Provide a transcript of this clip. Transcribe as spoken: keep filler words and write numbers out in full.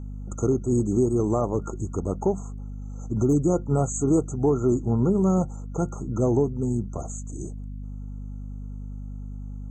Открытые двери лавок и кабаков глядят на свет Божий уныло, как голодные пасти.